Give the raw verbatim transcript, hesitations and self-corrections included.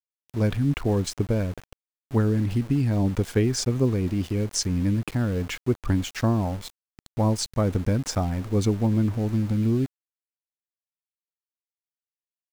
led him towards the bed, wherein he beheld the face of the lady he had seen in the carriage with Prince Charles, whilst by the bedside was a woman holding the newly